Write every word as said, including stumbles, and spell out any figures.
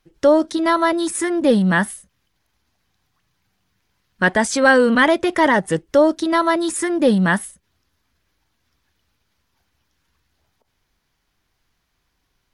と沖縄に住んでいます。私は生まれてからずっと沖縄に住んでいます。